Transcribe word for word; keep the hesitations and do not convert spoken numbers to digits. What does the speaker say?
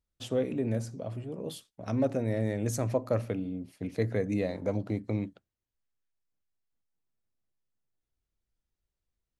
عشوائي للناس ما بيعرفوش يرقصوا عامة. يعني لسه مفكر في ال- في الفكرة دي، يعني ده ممكن يكون.